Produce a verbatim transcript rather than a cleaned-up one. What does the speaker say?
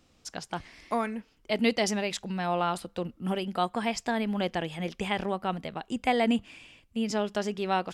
raskasta. On. Et nyt esimerkiksi kun me ollaan ostuttu Norinkaa kahdestaan, niin mun ei tarvitse hänelle tehdä ruokaa, mä teen vaan itselleni. Niin se on ollut tosi kivaa,